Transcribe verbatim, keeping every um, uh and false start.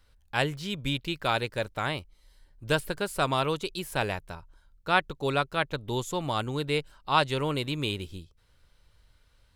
L G B T कार्यकर्ताएं दस्तखत समारोह् च हिस्सा लैता, घट्ट कोला घट्ट दो सौ माह्नुएं दे हाजर होने दी मेद ही।